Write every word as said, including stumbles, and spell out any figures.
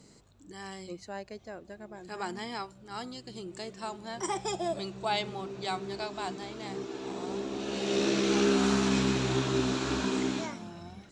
Đây. Mình xoay cây chậu cho các bạn. Các thấy. bạn thấy không? Nó như cái hình cây thông ha. Mình quay một vòng cho các bạn thấy nè.